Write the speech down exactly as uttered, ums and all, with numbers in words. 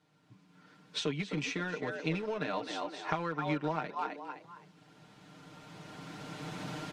So you can share it with anyone else however you'd like.